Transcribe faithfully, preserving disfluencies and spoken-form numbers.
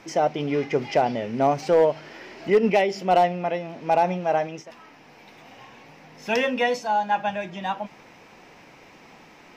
sa ating YouTube channel, no? So, yun guys, maraming maraming maraming maraming So, yun guys, uh, napanood nyo na ako.